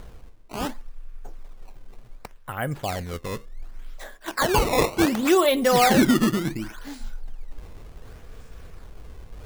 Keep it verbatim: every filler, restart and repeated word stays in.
I'm fine with it. I'm not letting you indoors.